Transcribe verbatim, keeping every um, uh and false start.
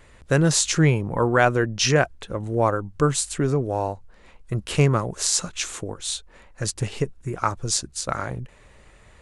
Then a stream, or rather jet, of water burst through the wall and came out with such force as to hit the opposite side.